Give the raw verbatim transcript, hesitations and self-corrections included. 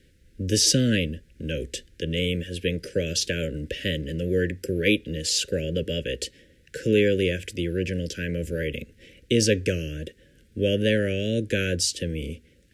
The sign, note, the name has been crossed out in pen and the word greatness scrawled above it, clearly after the original time of writing, is a god. Well, they're all gods to me.